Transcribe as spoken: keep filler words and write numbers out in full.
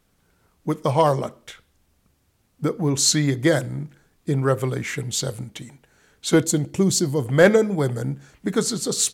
with the harlot that we'll see again in Revelation seventeen. So it's inclusive of men and women because it's a